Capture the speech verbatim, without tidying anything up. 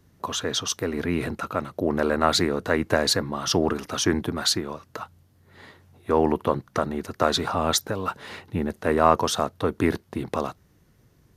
Mikko seisoskeli riihen takana kuunnellen asioita itäisen maan suurilta syntymäsijoilta. Joulutontta niitä taisi haastella niin, että Jaako saattoi pirttiin palata